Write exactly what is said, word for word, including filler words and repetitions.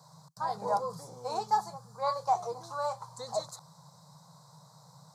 Kind of. He doesn't really get into it. Did you? T